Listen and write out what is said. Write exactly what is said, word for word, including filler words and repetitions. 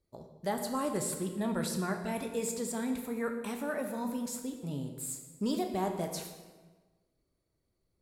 That's why the Sleep Number Smart Bed is designed for your ever-evolving sleep needs. Need a bed that's